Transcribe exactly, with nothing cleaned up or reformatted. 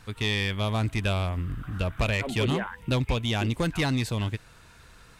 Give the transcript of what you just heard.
che va avanti da, da parecchio, da no? Da un po' di anni. Quanti anni sono che